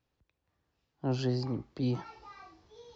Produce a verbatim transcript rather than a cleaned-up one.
жизнь пи